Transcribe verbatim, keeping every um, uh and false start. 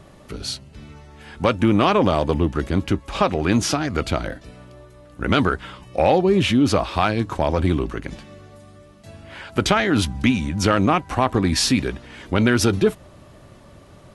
surface. But do not allow the lubricant to puddle inside the tire. Remember, always use a high-quality lubricant. The tire's beads are not properly seated when there's a difference